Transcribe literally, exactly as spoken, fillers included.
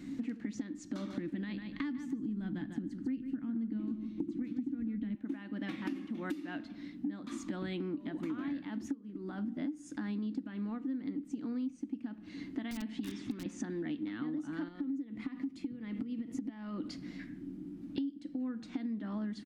one hundred percent spill proof, and I absolutely love that. So it's great for on the go. It's great to throw in your diaper bag without having to worry about milk spilling everywhere. I absolutely love this. I need to buy more of them, and it's the only sippy cup that I actually use for my son right now. Now this cup um, comes in a pack of two, and I believe it's about eight or ten dollars